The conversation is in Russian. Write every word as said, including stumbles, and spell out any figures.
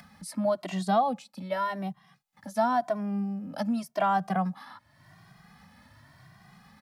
смотришь за учителями, за там, администратором.